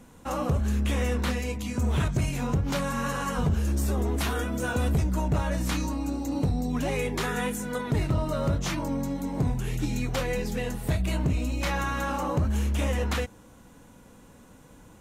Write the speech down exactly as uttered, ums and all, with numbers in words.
Can't make you happier now. Sometimes all I think about is you. Late nights in the middle of June. Heat waves been faking me out. Can't make